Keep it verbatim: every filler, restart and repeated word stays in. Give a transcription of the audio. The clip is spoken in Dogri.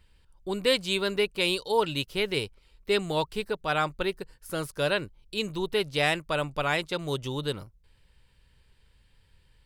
उं'दे जीवन दे केईं होर लिखे दे ते मौखिक पारंपरिक संस्करण हिंदू ते जैन परंपराएं च मजूद न।